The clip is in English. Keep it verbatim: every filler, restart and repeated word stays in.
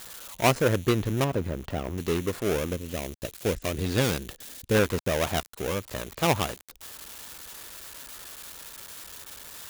Arthur had been to Nottingham Town the day before Little John set forth on his errand, there to sell a half-score of canned cowhides.